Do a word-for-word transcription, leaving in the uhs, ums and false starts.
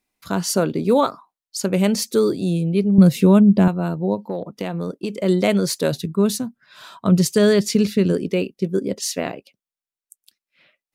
frasolgte jord. Så ved hans død i nitten fjorten, der var Vorgård dermed et af landets største godser. Om det stadig er tilfældet i dag, det ved jeg desværre ikke.